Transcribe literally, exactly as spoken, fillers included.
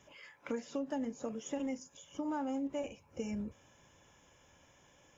resultan en soluciones sumamente este,